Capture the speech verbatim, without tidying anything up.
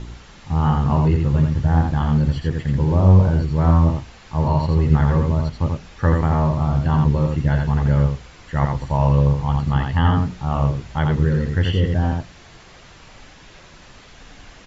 Um, I'll leave the link to that down in the description below as well. I'll also leave my Roblox profile uh, down below if you guys want to go drop a follow onto my account. Uh, I would really appreciate that.